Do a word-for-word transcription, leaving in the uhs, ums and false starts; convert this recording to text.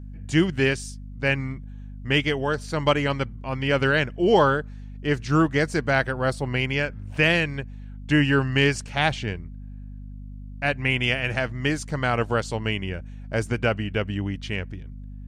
do this, then make it worth somebody on the on the other end. Or if Drew gets it back at WrestleMania, then do your Miz cash in at Mania and have Miz come out of WrestleMania as the W W E champion.